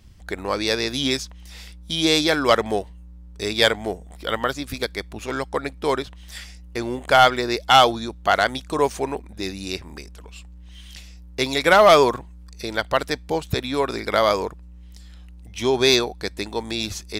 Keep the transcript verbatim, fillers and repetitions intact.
que no había de diez, y ella lo armó. Ella armó. Armar significa que puso los conectores en un cable de audio para micrófono de diez metros. En el grabador, en la parte posterior del grabador, yo veo que tengo mis